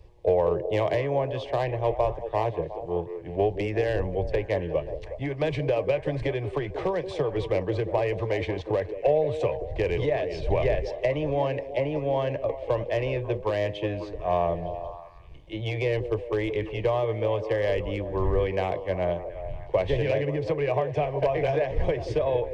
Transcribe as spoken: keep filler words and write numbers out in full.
or, you know, anyone just trying to help out the project. We'll, we'll be there, and we'll take anybody. You had mentioned uh, veterans get in free. Current service members, if my information is correct, also get in yes, free as well. Yes, anyone, anyone from any of the branches, um, you get in for free. If you don't have a military I D, we're really not going to question. Yeah, you're not going to give somebody a hard time about exactly. that. Exactly. So.